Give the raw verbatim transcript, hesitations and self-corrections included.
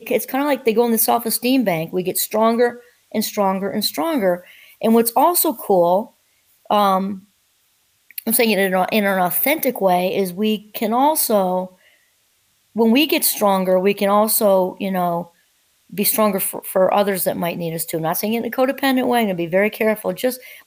it's kind of like they go in the self-esteem bank. We get stronger and stronger and stronger. And what's also cool, um, I'm saying it in, a, in an authentic way, is we can also, when we get stronger, we can also, you know, be stronger for, for others that might need us to. I'm not saying it in a codependent way. I'm going to be very careful. Just